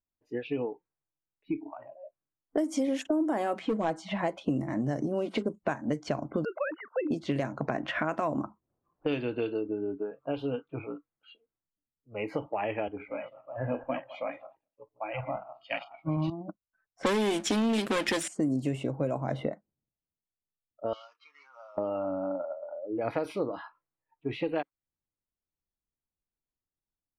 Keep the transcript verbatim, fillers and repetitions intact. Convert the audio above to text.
其实是有屁股滑下来的。那其实双板要屁滑其实还挺难的，因为这个板的角度的关系会一直两个板插到嘛。对对对对对对对，但是就是每次滑一下就摔一下，滑一下滑一下摔一下，就滑一滑下下。嗯，所以经历过这次你就学会了滑雪？呃，经历了呃两三次吧，就现在